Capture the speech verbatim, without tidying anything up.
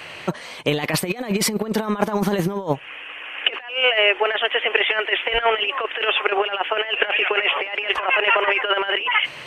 En La Castellana, allí se encuentra Marta González Novo. Eh, buenas noches, impresionante escena, un helicóptero sobrevuela la zona, el tráfico en este área, el corazón económico de Madrid.